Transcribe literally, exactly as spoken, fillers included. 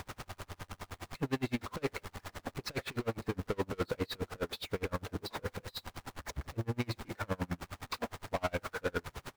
And then if you click, it's actually going to build those I S O curves straight onto the surface. And then these become live curve